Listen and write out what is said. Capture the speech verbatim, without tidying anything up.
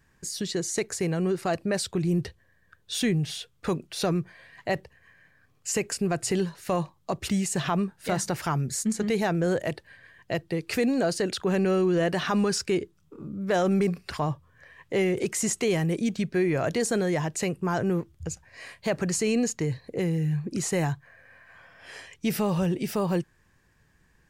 synes jeg, sexscenerne ud fra et maskulint synspunkt, som at sexen var til for at please ham først ja. og fremmest. Mm-hmm. Så det her med, at, at kvinden også selv skulle have noget ud af det, har måske været mindre øh, eksisterende i de bøger. Og det er sådan noget, jeg har tænkt meget nu, altså, her på det seneste øh, især, i forhold, i forhold